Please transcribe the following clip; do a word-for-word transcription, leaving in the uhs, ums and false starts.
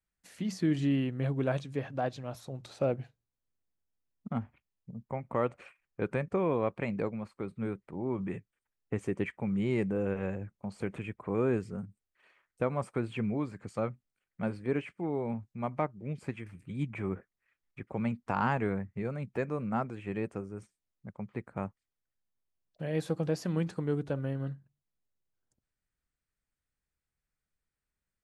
difícil de mergulhar de verdade no assunto, sabe? Ah, eu concordo. Eu tento aprender algumas coisas no YouTube, receita de comida, é, conserto de coisa, até umas coisas de música, sabe? Mas vira tipo uma bagunça de vídeo, de comentário, e eu não entendo nada direito às vezes. É complicado. É, isso acontece muito comigo também, mano.